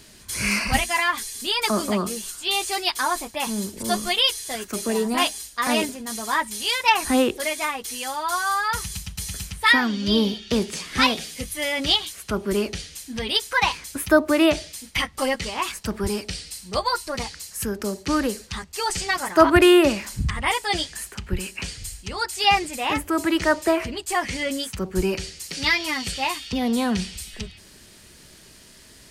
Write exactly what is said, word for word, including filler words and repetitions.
これからリーヌ君が言うシチュエーションに合わせてストプリと言ってください。ね、アレンジなどは自由です。はい、それじゃあいくよー。さんにいち、はい。普通にストプリ、ぶりっ子でストプリ、かっこよくストプリ、ロボットでストプリ、発狂しながらストプリ、アダルトにストプリ、幼稚園児でストプリ買って組長風にストプリ、ニャンニャンしてニャンニャン